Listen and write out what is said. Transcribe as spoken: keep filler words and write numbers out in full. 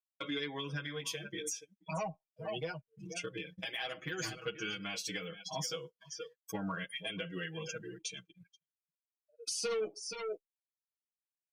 W A World Heavyweight Champions. Oh, there you go. Trivia. And Adam Pearson put the match together, also former N W A World Heavyweight Champion. So, so